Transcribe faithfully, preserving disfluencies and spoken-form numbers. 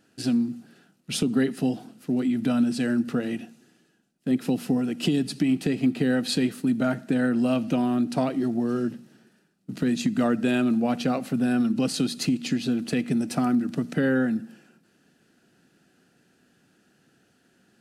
And we're so grateful for what you've done as Aaron prayed. Thankful for the kids being taken care of safely back there, loved on, taught your word. We pray that you guard them and watch out for them and bless those teachers that have taken the time to prepare and